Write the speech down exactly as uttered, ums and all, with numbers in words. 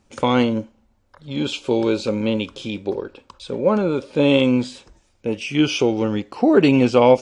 find useful is a mini keyboard. So one of the things that's useful when recording is often